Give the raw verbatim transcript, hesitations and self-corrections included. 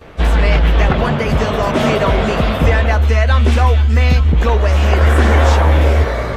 That one day they'll all hate on me. Found out that I'm dope, man. Go ahead and snitch on me.